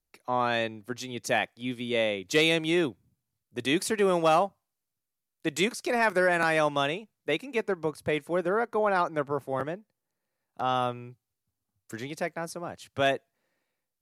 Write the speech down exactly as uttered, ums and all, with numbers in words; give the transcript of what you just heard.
on Virginia Tech, U V A, J M U. The Dukes are doing well. The Dukes can have their N I L money. They can get their books paid for. They're going out and they're performing. Um, Virginia Tech, not so much. But